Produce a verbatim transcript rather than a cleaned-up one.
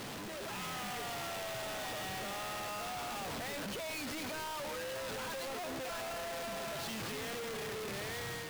엠케이지가 올라가는 건가요? 지지에